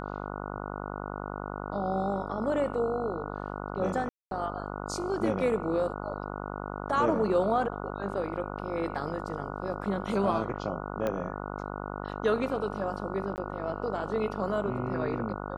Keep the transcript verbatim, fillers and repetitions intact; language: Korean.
어, 아무래도 네네. 여자니까 친구들끼리 네네. 모여서 따로 뭐 네네. 영화를 보면서 이렇게 나누진 않고요. 그냥 아, 대화. 그쵸. 네네. 여기서도 대화, 저기서도 대화, 또 나중에 전화로도 대화 이렇게 음,